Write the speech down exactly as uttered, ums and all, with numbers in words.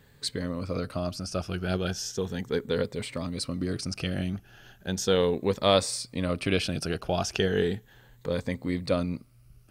experiment with other comps and stuff like that, but I still think that they're at their strongest when Bjergsen's carrying. And so with us, you know, traditionally it's like a Quas carry, but I think we've done